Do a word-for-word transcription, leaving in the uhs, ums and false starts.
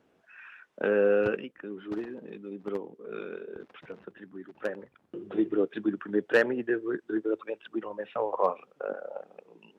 uh, e que o júri deliberou, uh, portanto, atribuir o prémio, deliberou atribuir o primeiro prémio e deliberou também atribuir uma menção honrosa. Uh,